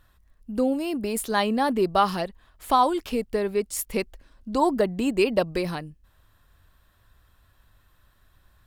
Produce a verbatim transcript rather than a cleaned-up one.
ਦੋਵੇਂ ਬੇਸਲਾਈਨਾਂ ਦੇ ਬਾਹਰ ਫਾਉਲ ਖੇਤਰ ਵਿੱਚ ਸਥਿਤ ਦੋ ਗੱਡੀ ਦੇ ਡੱਬੇ ਹਨ।